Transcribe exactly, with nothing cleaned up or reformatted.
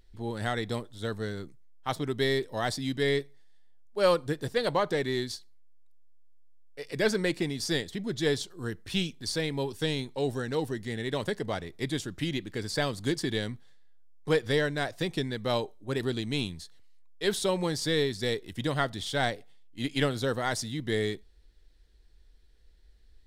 people and how they don't deserve a hospital bed or I C U bed. Well, the, the thing about that is it, it doesn't make any sense. People just repeat the same old thing over and over again, and they don't think about it. They just repeat it because it sounds good to them, but they are not thinking about what it really means. If someone says that if you don't have the shot, you, you don't deserve an I C U bed,